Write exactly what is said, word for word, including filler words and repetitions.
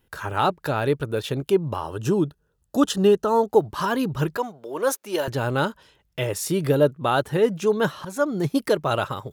खराब कार्य प्रदर्शन के बावजूद कुछ नेताओं को भारी भरकम बोनस दिया जाना ऐसी गलत बात है जो मैं हज़म नहीं कर पा रहा हूँ।